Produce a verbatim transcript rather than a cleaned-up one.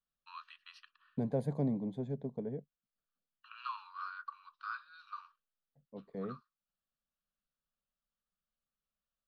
o difícil. ¿No entraste con ningún socio a tu colegio? No, eh, como tal, no, Ok. ninguno.